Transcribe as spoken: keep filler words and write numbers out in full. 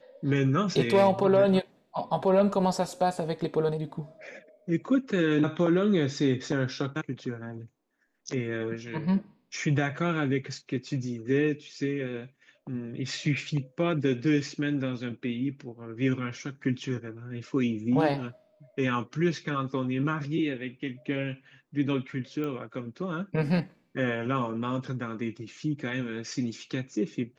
Maintenant, Et toi, en c'est... Pologne, en, en Pologne, comment ça se passe avec les Polonais du coup? Écoute, euh, la Pologne, c'est, c'est un choc culturel. Et euh, je, Mhm. je suis d'accord avec ce que tu disais. Tu sais, euh, hum, il suffit pas de deux semaines dans un pays pour euh, vivre un choc culturel, hein. Il faut y Ouais, vivre. Et en plus, quand on est marié avec quelqu'un d'une autre culture, euh, comme toi, hein, mhm. euh, là, on entre dans des défis quand même euh, significatifs. Et